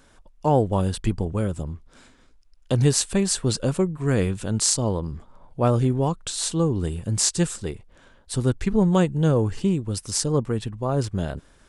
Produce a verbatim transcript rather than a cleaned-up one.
All wise people wear them, and his face was ever grave and solemn, while he walked slowly and stiffly, so that people might know he was the celebrated wise man.